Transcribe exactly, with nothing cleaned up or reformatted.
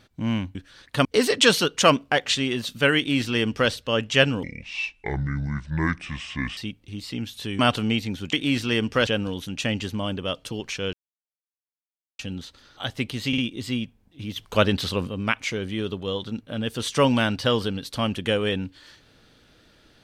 Mm. Is it just that Trump actually is very easily impressed by generals? I mean, we've noticed this. He, he seems to come out of meetings with easily impressed generals and change his mind about torture. I think is he is he he's quite into sort of a macho view of the world, and, and if a strong man tells him it's time to go in,